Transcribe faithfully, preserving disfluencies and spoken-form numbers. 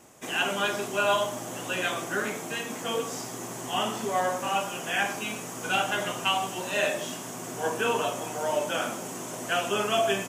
Atomize it well and lay down very thin coats onto our positive masking without having a palpable edge or buildup when we're all done. Now load it up in